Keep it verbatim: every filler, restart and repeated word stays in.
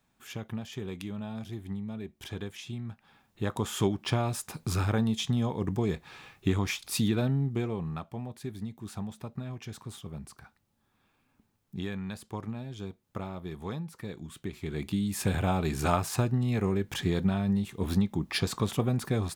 však naši legionáři vnímali především jako součást zahraničního odboje. Jehož cílem bylo napomoci vzniku samostatného Československa. Je nesporné, že právě vojenské úspěchy legií sehrály zásadní roli při jednáních o vzniku československého